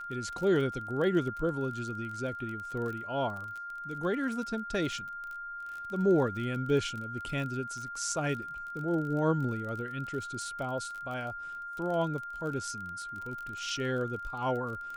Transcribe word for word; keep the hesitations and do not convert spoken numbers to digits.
It is clear that the greater the privileges of the executive authority are, the greater is the temptation. The more the ambition of the candidates is excited, the more warmly are their interests espoused by a throng of partisans who hope to share the power